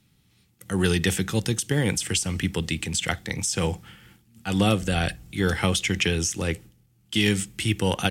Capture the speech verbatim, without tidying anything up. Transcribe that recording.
a really difficult experience for some people deconstructing. So I love that your house churches like give people a